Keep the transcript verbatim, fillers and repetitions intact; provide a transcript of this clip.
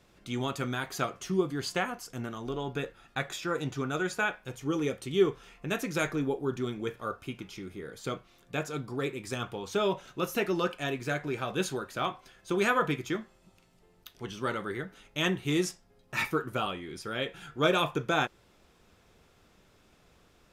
Do you want to max out two of your stats and then a little bit extra into another stat? That's really up to you. And that's exactly what we're doing with our Pikachu here. So that's a great example. So let's take a look at exactly how this works out. So we have our Pikachu, which is right over here, and his effort values, right? Right off the bat.